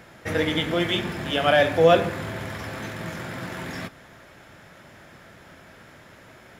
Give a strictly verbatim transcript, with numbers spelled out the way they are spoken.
इस तरीके की कोई भी, ये हमारा अल्कोहल,